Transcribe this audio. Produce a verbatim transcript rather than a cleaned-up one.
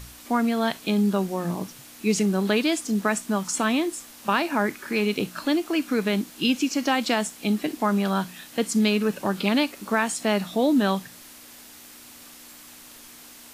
formula in the world. Using the latest in breast milk science, ByHeart created a clinically proven, easy-to-digest infant formula that's made with organic, grass-fed whole milk